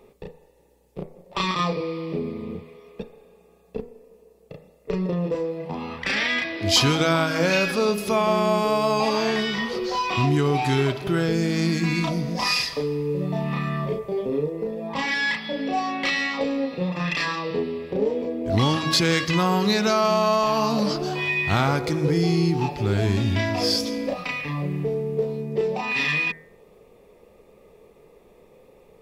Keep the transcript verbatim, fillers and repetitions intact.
Should I ever fall from your good grace, it won't take long at all, I can be replaced.